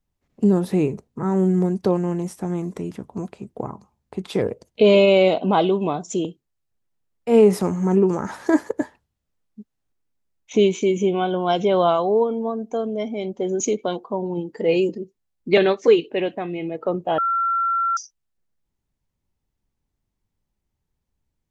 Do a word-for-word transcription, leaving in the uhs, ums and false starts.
No sé, a un montón honestamente y yo como que, wow, qué chévere. Eh, Maluma, sí. Eso, Maluma. Sí, sí, sí, Maluma llevó a un montón de gente, eso sí fue como increíble. Yo no fui, pero también me contaron.